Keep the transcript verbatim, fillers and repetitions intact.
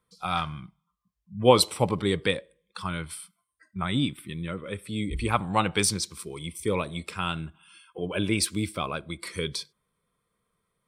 um, was probably a bit kind of naive. You know, if you if you haven't run a business before, you feel like you can, or at least we felt like we could